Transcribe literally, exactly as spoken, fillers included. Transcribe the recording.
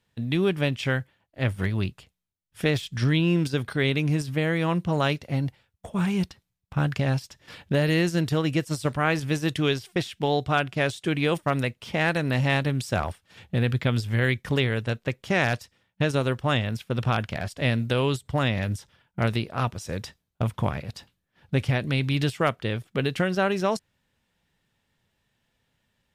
a new adventure every week. Fish dreams of creating his very own polite and quiet podcast. That is, until he gets a surprise visit to his Fishbowl podcast studio from the Cat in the Hat himself. And it becomes very clear that the cat has other plans for the podcast, and those plans are the opposite of quiet. The cat may be disruptive, but it turns out he's also